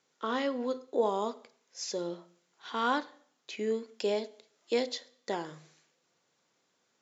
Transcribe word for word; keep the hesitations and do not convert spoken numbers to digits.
I would work so hard to get it done.